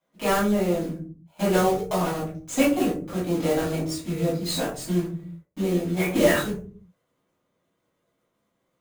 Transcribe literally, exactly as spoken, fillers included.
gerne øh, have lov at tænke lidt på din datter, mens vi hører Lis Sørensen med Mia Gundersen. Ja.